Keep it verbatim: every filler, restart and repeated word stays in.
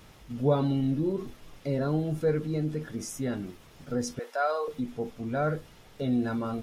Guðmundur era un ferviente cristiano, respetado y popular en la Mancomunidad.